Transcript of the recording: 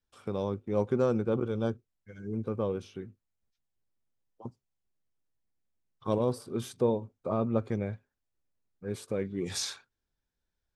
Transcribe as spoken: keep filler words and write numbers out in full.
لو لو كده نتقابل هناك يوم تلاتة وعشرين. خلاص قشطة، أقابلك هناك. قشطة يا كبير.